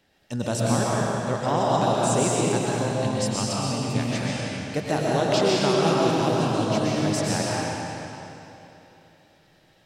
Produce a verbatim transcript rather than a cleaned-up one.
And the best part? They're all about safe, ethical, and responsible manufacturing. Get that luxury value without the luxury price tag.